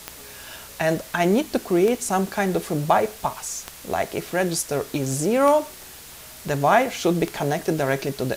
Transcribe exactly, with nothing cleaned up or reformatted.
And I need to create some kind of a bypass. Like if register is zero, the wire should be connected directly to the